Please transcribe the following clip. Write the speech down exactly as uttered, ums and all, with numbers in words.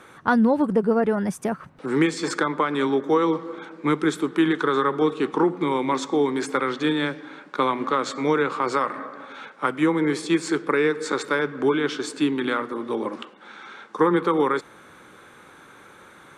о новых договоренностях. Вместе с компанией «Лукойл» мы приступили к разработке крупного морского месторождения Каламкас море Хазар. Объем инвестиций в проект составит более шести миллиардов долларов. Кроме того,